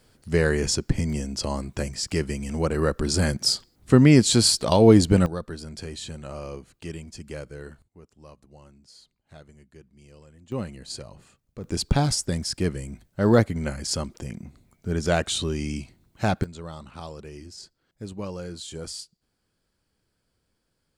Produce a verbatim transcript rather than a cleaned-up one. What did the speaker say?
various opinions on Thanksgiving and what it represents. For me, it's just always been a representation of getting together with loved ones, having a good meal, and enjoying yourself. But this past Thanksgiving, I recognized something that is actually happens around holidays, as well as just